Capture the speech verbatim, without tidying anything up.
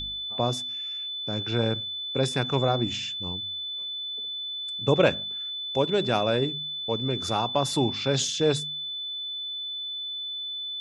zápas. Takže presne ako vravíš. No. Dobre, poďme ďalej. Poďme k zápasu šesť šesť